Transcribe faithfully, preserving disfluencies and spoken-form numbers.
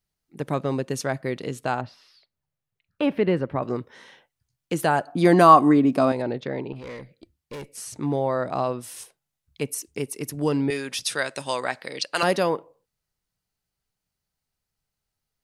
the problem with this record is that, if it is a problem, is that you're not really going on a journey here. It's more of, it's it's it's one mood throughout the whole record. And I don't,